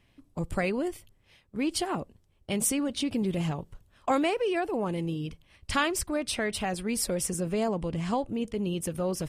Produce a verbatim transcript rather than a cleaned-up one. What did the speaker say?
or pray with? Reach out and see what you can do to help. Or maybe you're the one in need. Times Square Church has resources available to help meet the needs of those